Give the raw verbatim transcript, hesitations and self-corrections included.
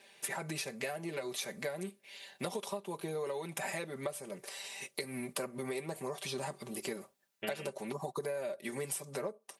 في حد يشجعني لو تشجعني ناخد خطوه كده. ولو انت حابب مثلا انت بما انك ما رحتش دهب قبل كده اخدك ونروحوا كده يومين صد رد